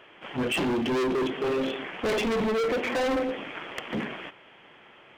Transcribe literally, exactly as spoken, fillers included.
What should we do with this place? What should we do with this place?